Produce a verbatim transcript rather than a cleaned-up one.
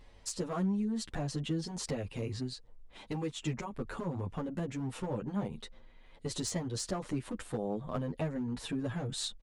of unused passages and staircases, in which to drop a comb upon a bedroom floor at night is to send a stealthy footfall on an errand through the house.